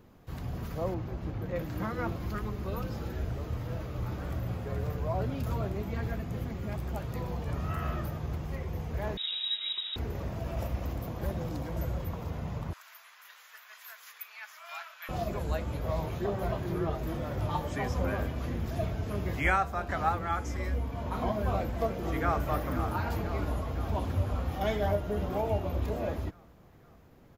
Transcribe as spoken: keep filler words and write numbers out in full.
If Conrad Purple close, let me go and maybe I got a different cap cut too. You don't like me, bro. She's mad. You gotta fuck him out, Roxy? You gotta fuck him out. I ain't gotta bring the roll about the